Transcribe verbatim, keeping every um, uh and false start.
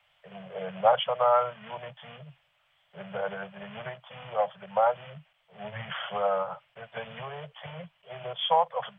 in uh, national unity, in the, the unity of the Mali, with uh, the unity in a sort of